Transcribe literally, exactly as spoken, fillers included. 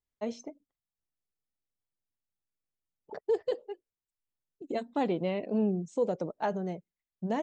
愛して。やっぱりね、うん、そうだと思う。あのね、何